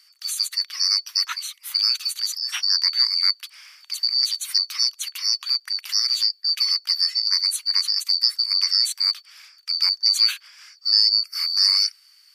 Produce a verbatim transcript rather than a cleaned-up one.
dass das totaler Quatsch ist. Vielleicht hast du es auch schon mal bei dir erlebt, dass man immer so von Tag zu Tag lebt und gerade so unterhalb der Wochen oder wenn es oder so ist, dann ein bisschen andere ist, dann denkt man sich, nee, äh, nö.